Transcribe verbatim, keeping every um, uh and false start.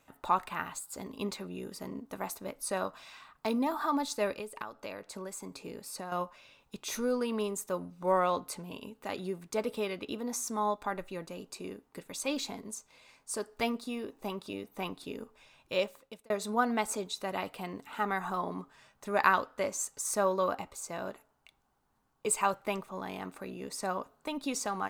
podcasts and interviews and the rest of it. So I know how much there is out there to listen to. So it truly means the world to me that you've dedicated even a small part of your day to Goodversations. So thank you, thank you, thank you. If if there's one message that I can hammer home throughout this solo episode, is how thankful I am for you. So thank you so much